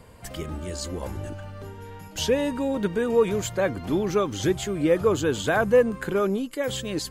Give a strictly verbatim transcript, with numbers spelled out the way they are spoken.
niezłomnym. Przygód było już tak dużo w życiu jego, że żaden kronikarz nie